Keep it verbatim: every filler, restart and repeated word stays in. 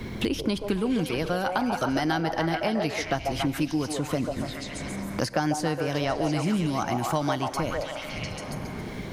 Pflicht nicht gelungen wäre, andere Männer mit einer ähnlich stattlichen Figur zu finden. Das Ganze wäre ja ohnehin nur eine Formalität.